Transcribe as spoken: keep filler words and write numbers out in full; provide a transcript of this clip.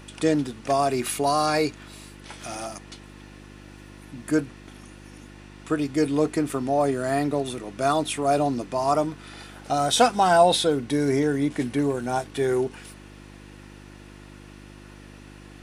extended body fly. Uh, good, pretty good looking from all your angles. It'll bounce right on the bottom. Uh, something I also do here, you can do or not do.